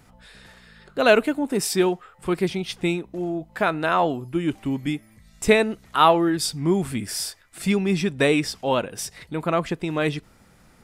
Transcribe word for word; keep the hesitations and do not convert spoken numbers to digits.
Galera, o que aconteceu foi que a gente tem o canal do YouTube ten hours Movies, filmes de dez horas. Ele é um canal que já tem mais de